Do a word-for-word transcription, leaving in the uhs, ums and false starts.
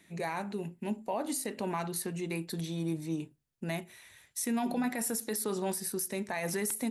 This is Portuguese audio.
Gado não pode ser tomado o seu direito de ir e vir, né? Senão, como é que essas pessoas vão se sustentar? E às vezes